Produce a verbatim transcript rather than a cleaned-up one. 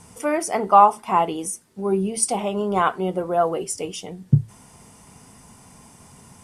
Loafers and golf caddies were used to hanging out near the railway station.